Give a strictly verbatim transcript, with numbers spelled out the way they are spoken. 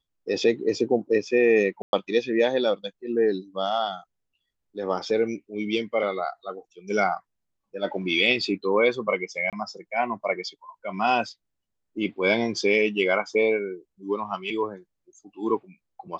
ese, ese, ese, compartir ese viaje, la verdad es que les va, les va a hacer muy bien para la, la cuestión de la, de la convivencia y todo eso, para que se hagan más cercanos, para que se conozcan más y puedan ser, llegar a ser muy buenos amigos en el futuro, como, como,